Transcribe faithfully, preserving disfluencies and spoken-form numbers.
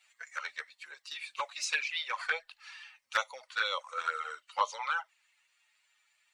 récapitulatif. Donc il s'agit en fait d'un compteur euh, trois en un